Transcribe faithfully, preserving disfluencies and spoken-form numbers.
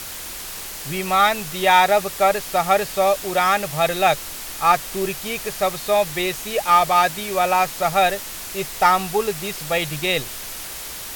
विमान दियारबकर शहरसँ उड़ान भरलक आ तुर्कीक सबसँ बेसी आबादीवला शहर इस्तांबुल दिस बढ़ि गेल।